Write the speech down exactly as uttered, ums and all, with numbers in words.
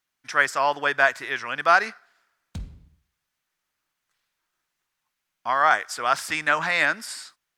Trace all the way back to Israel. Anybody? All right, so I see no hands.